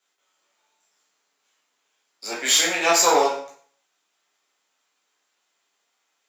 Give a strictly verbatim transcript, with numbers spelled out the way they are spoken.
Запиши меня в салон.